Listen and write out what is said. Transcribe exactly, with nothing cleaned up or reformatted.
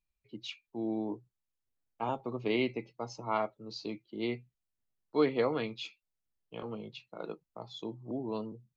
que, tipo, ah, aproveita que passa rápido, não sei o quê. Foi realmente, realmente, cara, passou voando.